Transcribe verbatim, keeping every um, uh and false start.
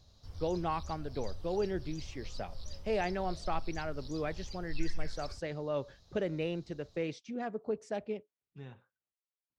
Go knock on the door. Go introduce yourself. Hey, I know I'm stopping out of the blue. I just want to introduce myself, say hello, put a name to the face. Do you have a quick second? Yeah.